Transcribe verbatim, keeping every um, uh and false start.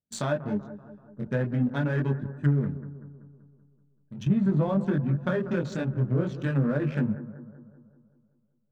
disciples, but they've been unable to cure him. And Jesus answered, "You faithless and perverse generation,